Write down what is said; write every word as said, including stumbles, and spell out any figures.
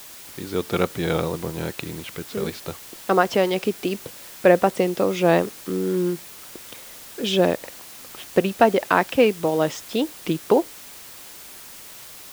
fyzioterapia alebo nejaký iný špecialista. A máte aj nejaký tip pre pacientov, že, mm, že v prípade akej bolesti typu